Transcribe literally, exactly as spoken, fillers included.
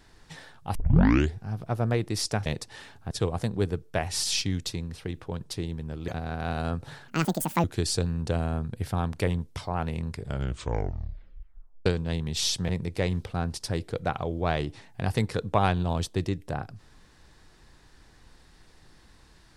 Have, have I made this stat at all? I think we're the best shooting three-point team in the league. Um, I think it's a focus, and um, if I'm game planning, and if um, her name is Schmidt, the game plan to take that away, and I think by and large they did that.